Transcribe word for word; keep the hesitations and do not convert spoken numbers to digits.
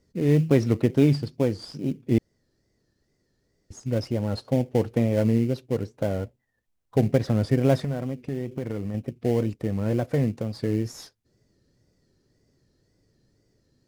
Eh, pues lo que tú dices, pues y- y lo hacía más como por tener amigos, por estar con personas y relacionarme que pues realmente por el tema de la fe. Entonces,